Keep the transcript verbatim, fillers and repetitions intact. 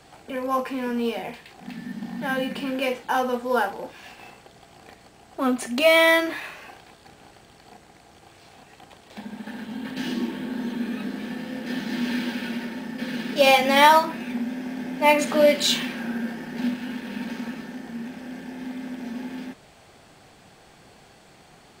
You're walking on the air. Now you can get out of level. Once again. Yeah, now, next glitch.